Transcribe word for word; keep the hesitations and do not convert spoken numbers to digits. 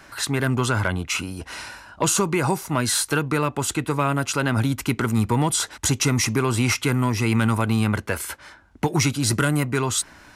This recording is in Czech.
směrem do zahraničí. Osobě Hofmeister byla poskytována členem hlídky první pomoc, přičemž bylo zjištěno, že jmenovaný je mrtev. Použití zbraně bylo